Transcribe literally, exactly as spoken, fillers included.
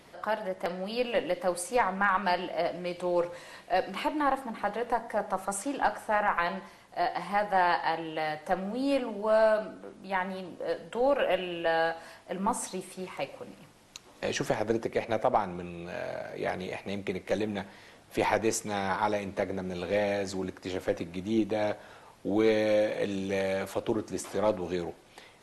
قرض تمويل لتوسيع معمل ميدور. بنحب نعرف من حضرتك تفاصيل أكثر عن هذا التمويل ويعني دور المصري فيه حيكون ايه؟ شوفي حضرتك، احنا طبعا من يعني احنا يمكن اتكلمنا في حديثنا على انتاجنا من الغاز والاكتشافات الجديدة وفاتورة الاستيراد وغيره.